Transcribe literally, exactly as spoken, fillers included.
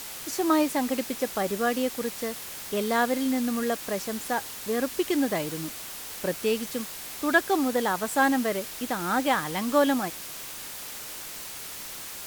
മോശമായി സംഘടിപ്പിച്ച പരിപാടിയെക്കുറിച്ച് എല്ലാവരിൽ നിന്നുമുള്ള പ്രശംസ വെറുപ്പിക്കുന്നതായിരുന്നു. പ്രത്യേകിച്ചും തുടക്കം മുതൽ അവസാനം വരെ ഇതാകെ അലങ്കോലമായി.